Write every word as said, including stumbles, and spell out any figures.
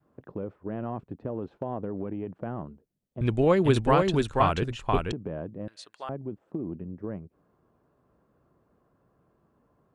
Cliff ran off to tell his father what he had found. And the boy was, the boy brought, to was the brought to the cottage, put to bed, and supplied with food and drink.